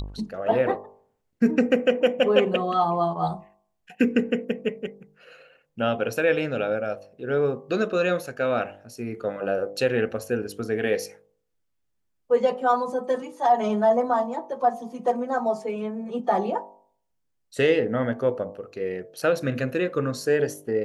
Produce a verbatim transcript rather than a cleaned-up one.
Pues caballero. Bueno, va, va, va. No, pero estaría lindo, la verdad. Y luego, ¿dónde podríamos acabar? Así como la cherry del pastel después de Grecia. Pues ya que vamos a aterrizar en Alemania, ¿te parece si terminamos en Italia? Sí, no me copan, porque, ¿sabes? Me encantaría conocer este